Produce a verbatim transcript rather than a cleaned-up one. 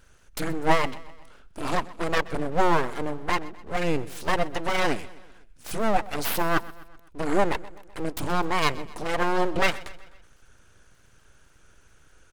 Turn red. The hut went up in a roar, and a red rain flooded the valley. Through it I saw the hermit and a tall man clad all in black.